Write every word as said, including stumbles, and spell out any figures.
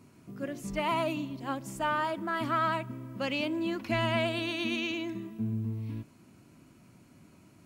Could have stayed outside my heart, but in you came.